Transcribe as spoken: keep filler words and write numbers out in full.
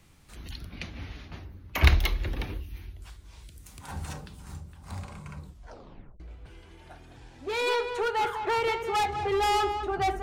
Give to the Spirit what belongs to the